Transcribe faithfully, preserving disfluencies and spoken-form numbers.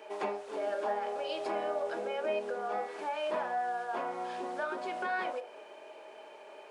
Yeah, let me to a miracle, hey love, don't you find me?